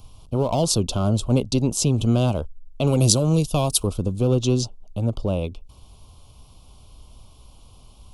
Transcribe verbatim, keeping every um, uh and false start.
There were also times when it didn't seem to matter, and when his only thoughts were for the villages and the plague.